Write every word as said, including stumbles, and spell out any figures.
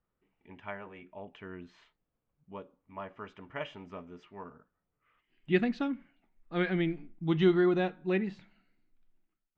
entirely alters what my first impressions of this were. Do you think so? I mean, would you agree with that, ladies?